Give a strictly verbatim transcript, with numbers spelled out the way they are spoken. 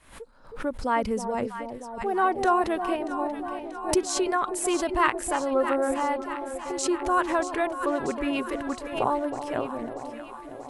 replied his wife. When our daughter came home, did she not see the pack saddle over her head? And she thought how dreadful it would be if it would fall and kill her.